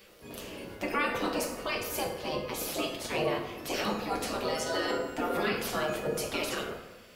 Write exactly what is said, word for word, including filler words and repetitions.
The Grow Clock is quite simply a sleep trainer to help your toddlers learn the right time for them to get up.